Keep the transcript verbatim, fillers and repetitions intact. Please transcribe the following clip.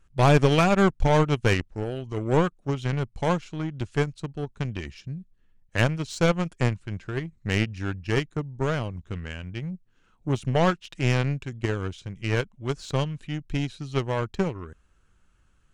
By the latter part of April the work was in a partially defensible condition, and the seventh Infantry, Major Jacob Brown commanding, was marched in to garrison it with some few pieces of artillery.